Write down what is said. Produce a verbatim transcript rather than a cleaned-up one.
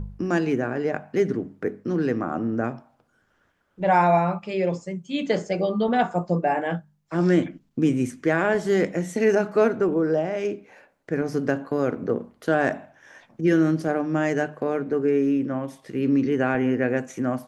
ma l'Italia le truppe non le manda. Brava, anche io l'ho sentita e secondo me ha fatto bene. A me mi dispiace essere d'accordo con lei, però sono d'accordo. Cioè, io non sarò mai d'accordo che i nostri militari, i ragazzi nostri,